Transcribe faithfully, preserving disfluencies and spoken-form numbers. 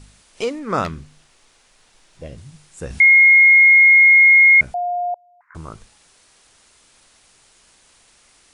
Inmam. Then said command.